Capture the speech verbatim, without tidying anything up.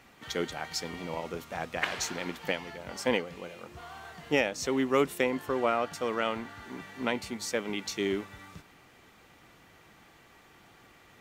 Joe Jackson, you know, all those bad dads who made Family Guys. Anyway, whatever. Yeah, so we rode Fame for a while till around nineteen seventy-two.